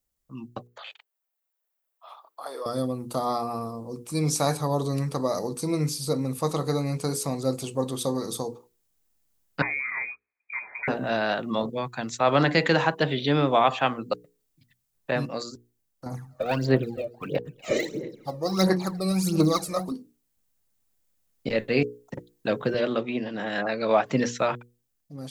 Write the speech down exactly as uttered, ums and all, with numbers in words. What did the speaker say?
مبطل. ايوه ايوه، ما انت قلت لي من ساعتها برضه ان انت بقى قلت لي من من فتره كده ان انت لسه ما نزلتش برضه بسبب الاصابه. آه، الموضوع كان صعب. انا كده كده حتى في الجيم ما بعرفش اعمل ضغط. فاهم مم. قصدي؟ بنزل وباكل يعني. طب بقول لك، تحب ننزل دلوقتي ناكل؟ يا ريت. لو كده يلا بينا، انا جوعتني الصراحة.